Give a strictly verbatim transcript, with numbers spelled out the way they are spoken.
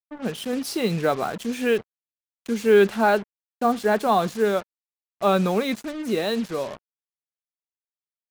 很生气，你知道吧？就是就是他当时他正好是呃农历春节，你知道，